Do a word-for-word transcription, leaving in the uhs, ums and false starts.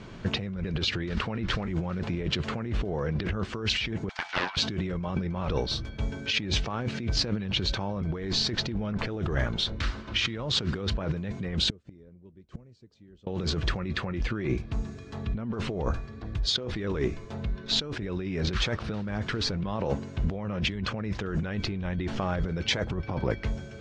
entertainment industry in twenty twenty-one at the age of twenty-four and did her first shoot with Studio Monly Models. She is five feet seven inches tall and weighs sixty-one kilograms. She also goes by the nickname Sophia and will be twenty-six years old as of twenty twenty-three. Number four. Sophia Lee. Sophia Lee is a Czech film actress and model, born on June twenty-third, nineteen ninety-five in the Czech Republic.